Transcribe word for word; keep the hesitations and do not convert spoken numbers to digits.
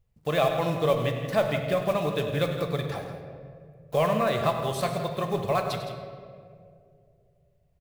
ପରେ ଆପଣଙ୍କର ମିଥ୍ୟା ବିଜ୍ଞାପନ ମୋତେ ବିରକ୍ତ କରିଥାଏ। କ'ଣ ନା ଏହା ପୋଷାକପତ୍ରକୁ ଧଳାଚିକି